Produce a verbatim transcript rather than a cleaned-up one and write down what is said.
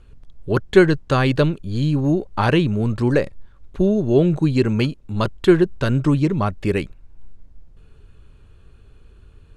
ஒற்றெழுத் தாய்தம் ஈஊ அரைமூன்றுள பூஓங்குயிர்மெய் மற்றெழுத் தன்றுயிர் மாத்திரை